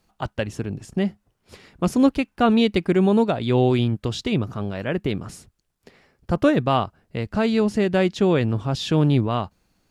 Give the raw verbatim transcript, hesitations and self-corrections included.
あったりするんですね。まあ、その結果見えてくるものが要因として今考えられています。例えば、えー、潰瘍性大腸炎の発症には